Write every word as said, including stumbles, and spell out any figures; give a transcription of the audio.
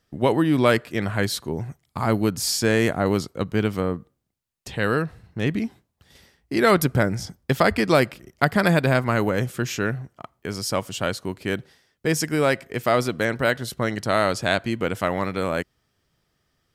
What were you like in high school? I would say I was a bit of a terror, maybe. You know, it depends. If I could, like, I kind of had to have my way for sure as a selfish high school kid. Basically, like, if I was at band practice playing guitar, I was happy. But if I wanted to, like,